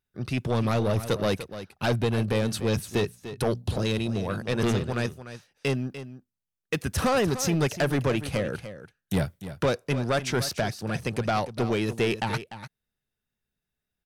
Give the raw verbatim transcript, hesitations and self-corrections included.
people in my life that like I've been in bands with that don't play anymore, and it's like when I when I in in at the time it seemed like everybody cared. Yeah, yeah. But in retrospect, when I think about the way that they act